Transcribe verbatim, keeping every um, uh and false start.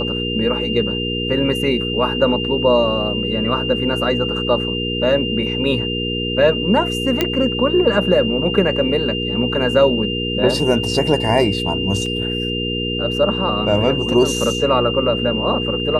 بيروح يجيبها. فيلم سيف، واحدة مطلوبة، يعني واحدة في ناس عايزة تخطفها، فاهم، بيحميها، فاهم، نفس فكرة كل الأفلام. وممكن أكمل لك، يعني ممكن أزود، باشا فاهم. ده انت شكلك عايش مع الممثل. بصراحة في أعمال يعني تقريبا اتفرجت بترص. له على كل أفلامه، اه اتفرجت له